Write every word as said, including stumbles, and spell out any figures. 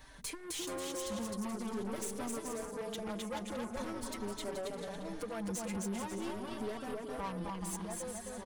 Two shows to be admitted in this festival which are directly opposed to each other. The one is Trismegistus, the other Bombastus.